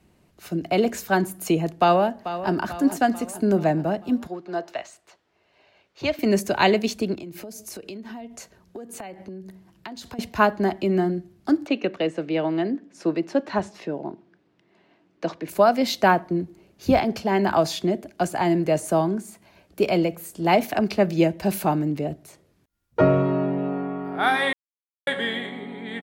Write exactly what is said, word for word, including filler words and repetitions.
Von Alex Franz Zehetbauer am achtundzwanzigsten November im Brut Nordwest. Hier findest du alle wichtigen Infos zu Inhalt, Uhrzeiten, AnsprechpartnerInnen und Ticketreservierungen sowie zur Tastführung. Doch bevor wir starten, hier ein kleiner Ausschnitt aus einem der Songs, die Alex live am Klavier performen wird. Hey, baby,